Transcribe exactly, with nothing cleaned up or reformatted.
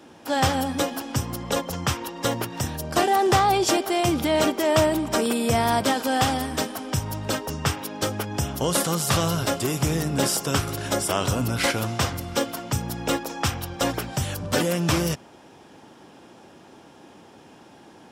Кырандай жетелдерден кыядагы Остазга деген ыстык сагынышым Бренге